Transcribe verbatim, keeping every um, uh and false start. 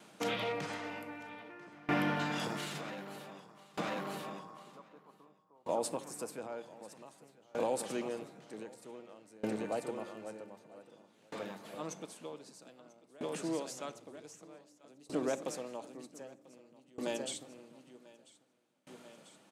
Ausmacht ist, dass wir halt was rausbringen, die Reaktionen ansehen, die weitermachen, weitermachen, weitermachen. Anspitzflow, das ist eine Crew aus Salzburg, Österreich. Also nicht nur Rapper, sondern auch Produzenten, Videomenschen.